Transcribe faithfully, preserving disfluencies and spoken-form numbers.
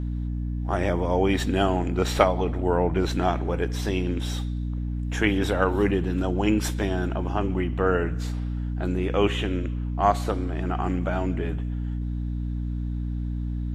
I have always known the solid world is not what it seems. Trees are rooted in the wingspan of hungry birds, and the ocean awesome and unbounded